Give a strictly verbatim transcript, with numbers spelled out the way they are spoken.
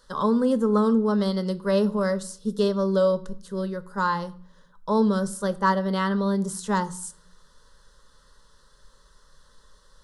Only the lone woman and the gray horse, he gave a low, peculiar cry, almost like that of an animal in distress.